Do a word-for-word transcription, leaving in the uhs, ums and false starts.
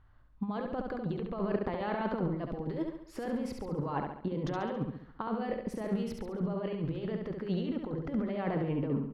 மறுபக்கம் இருப்பவர் தயாராக உள்ளபோது சர்வீஸ் போடுவார். என்றாலும் அவர் சர்வீஸ் போடுபவரின் வேகத்துக்கு ஈடு கொடுத்து விளையாட வேண்டும்.